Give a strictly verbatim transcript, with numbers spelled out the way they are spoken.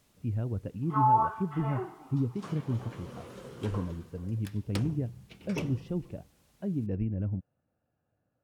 فيها وتأييدها وحفظها هي فكرة صحيحة، وهو ما يسميه ابن تيمية أهل الشوكة، أي الذين لهم